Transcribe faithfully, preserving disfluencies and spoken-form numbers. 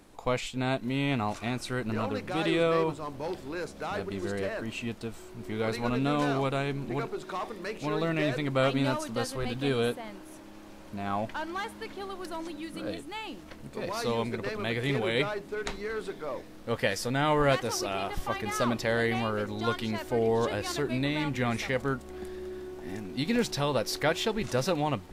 question at me and I'll answer it in another video. That'd be very appreciative. If you guys want to know what I want to learn anything about me, that's the best way to do it. Now. Unless the killer was only using his name. Okay, so I'm gonna put the magazine away. Okay, so now we're at this uh, fucking cemetery and we're looking for a certain name, John Shepherd. And you can just tell that Scott Shelby doesn't want to